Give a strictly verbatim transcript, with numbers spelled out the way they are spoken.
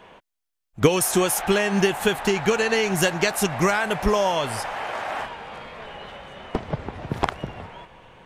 Goes to a splendid fifty, good innings, and gets a grand applause.